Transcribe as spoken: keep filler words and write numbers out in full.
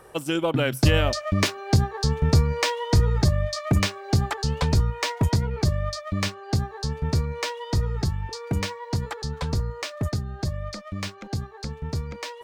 Silber bleibst, yeah.